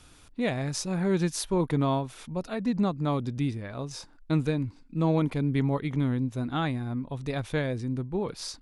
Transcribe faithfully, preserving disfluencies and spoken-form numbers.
Yes, I heard it spoken of, but I did not know the details. And then, no one can be more ignorant than I am of the affairs in the Bourse.